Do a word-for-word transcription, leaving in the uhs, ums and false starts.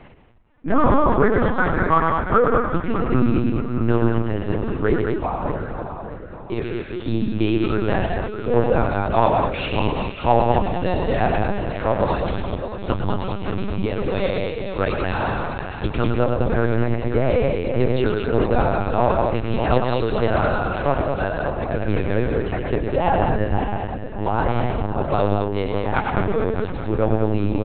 No, we're not known as a great father. If he gave her that dollar, she'd call him that dad had trouble. Someone can get away right now. He comes up the very next day, gives her that dollar, and he helps her get out of trouble. That's a very protective dad. Lying about it afterwards would only